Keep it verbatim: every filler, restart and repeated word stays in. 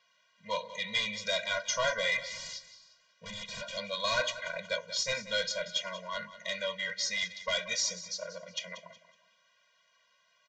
Well, it means that our Tribase, when you touch on the large pad, that will send notes out of channel one, and they'll be received by this synthesizer on channel one.